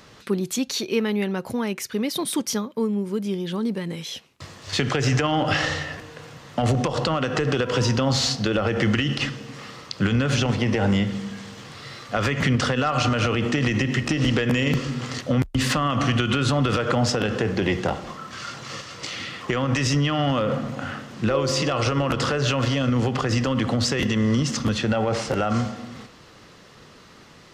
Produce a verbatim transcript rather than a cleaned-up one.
Politique, Emmanuel Macron a exprimé son soutien au nouveau dirigeant libanais. Monsieur le Président, en vous portant à la tête de la présidence de la République le neuf janvier dernier, avec une très large majorité, les députés libanais ont mis fin à plus de deux ans de vacances à la tête de l'État. Et en désignant euh, là aussi largement le treize janvier un nouveau président du Conseil des ministres, M. Nawaf Salam,